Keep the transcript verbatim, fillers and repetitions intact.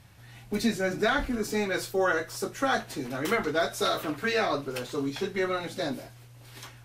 which is exactly the same as four x subtract two. Now remember, that's uh, from pre-algebra there, so we should be able to understand that.